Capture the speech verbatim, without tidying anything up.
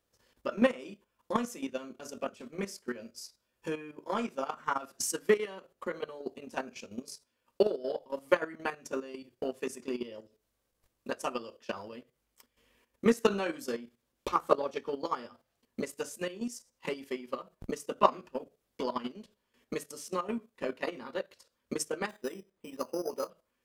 But me, I see them as a bunch of miscreants who either have severe criminal intentions or are very mentally or physically ill. Let's have a look, shall we? Mister Nosy, pathological liar. Mister Sneeze, hay fever. Mister Bump, oh, blind. Mister Snow, cocaine addict. Mister Methy, he's a hoarder.